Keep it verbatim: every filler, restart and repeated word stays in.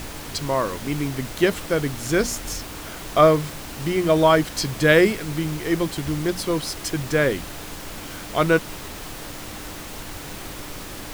tomorrow, meaning the gift that exists of being alive today and being able to do mitzvos today. On a